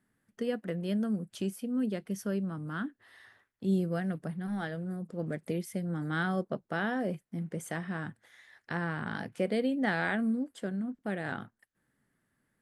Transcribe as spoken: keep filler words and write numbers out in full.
Estoy aprendiendo muchísimo ya que soy mamá y bueno, pues no, al uno convertirse en mamá o papá, este, empezás a, a querer indagar mucho, ¿no? Para